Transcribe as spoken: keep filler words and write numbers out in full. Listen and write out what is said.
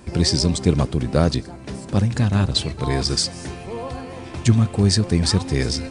Precisamos ter maturidade para encarar as surpresas. De uma coisa eu tenho certeza: